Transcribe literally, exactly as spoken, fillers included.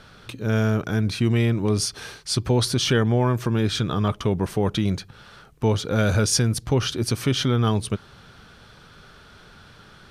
uh, and Humane was supposed to share more information on October fourteenth, but uh, has since pushed its official announcement